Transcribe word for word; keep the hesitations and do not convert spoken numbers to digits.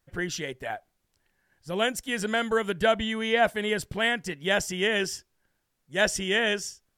Appreciate that. Zelensky is a member of the W E F, and he is planted. Yes, he is. Yes, he is.